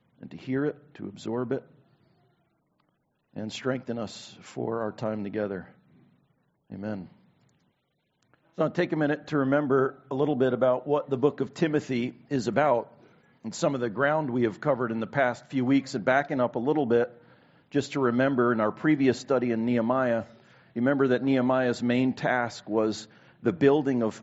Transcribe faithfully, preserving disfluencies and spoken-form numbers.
and to hear it, to absorb it, and strengthen us for our time together. Amen. So I'll take a minute to remember a little bit about what the book of Timothy is about and some of the ground we have covered in the past few weeks, and backing up a little bit just to remember in our previous study in Nehemiah, remember that Nehemiah's main task was the building of